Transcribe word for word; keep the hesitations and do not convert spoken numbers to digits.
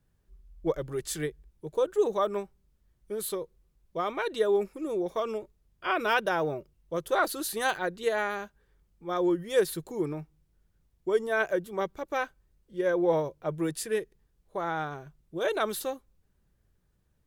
wɔ aburokyire. Wɔkɔduruu hɔ no nso wɔamma deɛ wohunuu wɔ hɔ no anaadaa wɔn. Wɔtoaa so sua ade a ma wowiee sukuu no. Wonya adwuma papa yɛ wɔ aburokyire hɔ a. Wɔnam so